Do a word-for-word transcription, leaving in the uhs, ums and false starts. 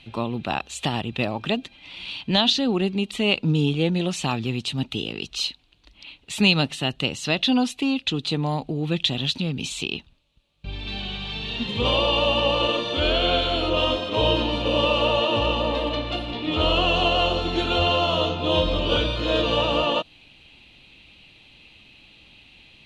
Goluba Stari Beograd, naše urednice Milje Milosavljević-Matijević. Snimak sa te svečanosti čućemo u večerašnjoj emisiji.